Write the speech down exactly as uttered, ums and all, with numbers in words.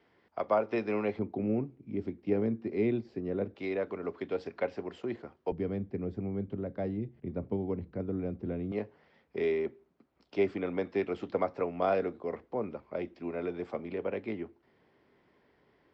Aparte de tener una región común y efectivamente él señalar que era con el objeto de acercarse por su hija. Obviamente no es el momento en la calle, ni tampoco con escándalo ante la niña, eh, que finalmente resulta más traumada de lo que corresponda. Hay tribunales de familia para aquello.